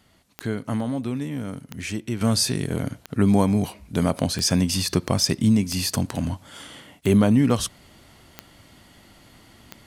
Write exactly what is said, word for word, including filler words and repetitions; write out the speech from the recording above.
qu'à un moment donné, euh, j'ai évincé euh, le mot amour de ma pensée. Ça n'existe pas, c'est inexistant pour moi. Et Manu, lorsque